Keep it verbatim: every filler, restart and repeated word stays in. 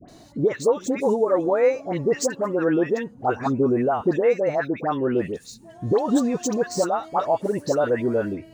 Yes, those people who were away and distant from the religion, alhamdulillah, today they have become religious. Those who used to miss salah are offering salah regularly.